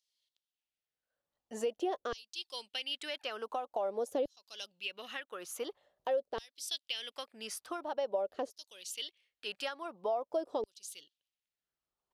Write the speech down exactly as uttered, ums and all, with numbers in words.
যেতিয়া আইটি কোম্পানীটোৱে তেওঁলোকৰ কৰ্মচাৰীসকলক ব্যৱহাৰ কৰিছিল আৰু তাৰ পিছত তেওঁলোকক নিষ্ঠুৰভাৱে বৰখাস্ত কৰিছিল তেতিয়া মোৰ বৰকৈ খং উঠিছিল।